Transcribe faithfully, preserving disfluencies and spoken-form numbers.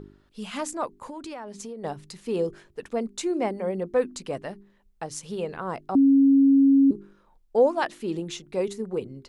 He has not cordiality enough to feel that when two men are in a boat together, as he and I are, all that feeling should go to the wind.